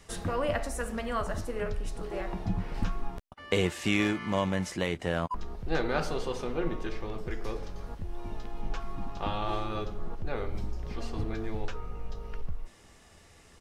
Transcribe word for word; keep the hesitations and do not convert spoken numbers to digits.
Školy a čo sa zmenilo za štyri roky štúdia? A few moments later. Neviem, ja som sa sem veľmi tešil napríklad. A neviem, čo sa zmenilo.